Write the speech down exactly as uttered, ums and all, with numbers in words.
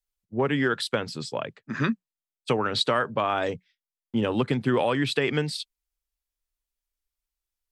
what are your expenses like? Mm-hmm. So we're going to start by, you know, looking through all your statements.